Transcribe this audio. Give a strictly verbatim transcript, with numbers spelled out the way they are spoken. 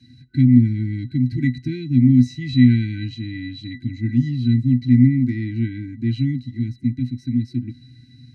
comme, euh, comme tout lecteur, moi aussi, j'ai, j'ai, j'ai, quand je lis, j'invente les noms des, des gens qui ne correspondent pas forcément à ceux de l'autre.